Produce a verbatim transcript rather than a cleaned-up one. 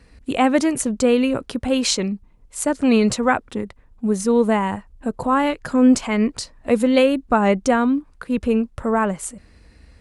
The evidence of daily occupation, suddenly interrupted, was all there, a quiet content overlaid by a dumb, creeping paralysis.